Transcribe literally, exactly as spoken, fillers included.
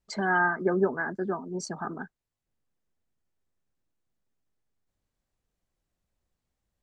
车啊、游泳啊这种，你喜欢吗？